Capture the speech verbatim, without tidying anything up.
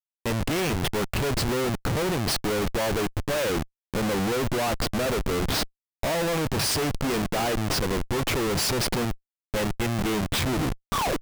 and games where kids learn coding skills while they play in the Roblox metaverse, all under the safety and guidance of a virtual assistant and in-game tutor.